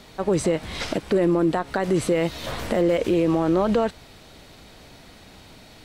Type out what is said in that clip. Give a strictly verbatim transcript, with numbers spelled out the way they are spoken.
কইছে একটু এমন ধাক্কা দিছে তাহলে এমনও ধর